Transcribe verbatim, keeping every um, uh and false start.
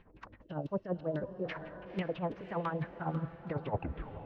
uh, for suds where, you know, they can't sell on um, their